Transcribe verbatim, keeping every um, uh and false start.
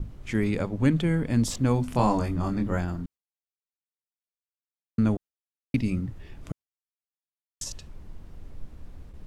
of winter and snow falling on the ground. And the waiting for the